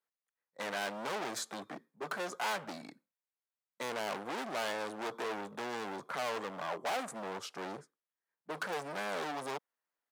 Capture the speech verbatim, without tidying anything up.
And I know it's stupid because I did. And I realized what they was doing was causing my wife more stress because now it was a